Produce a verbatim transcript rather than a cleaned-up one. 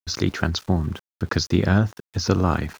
transformed because the earth is alive.